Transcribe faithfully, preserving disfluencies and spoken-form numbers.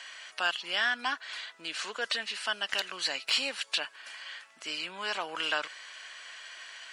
Pariana ny vokatry ny fifanakaloza kevitra dia io hoe raha olona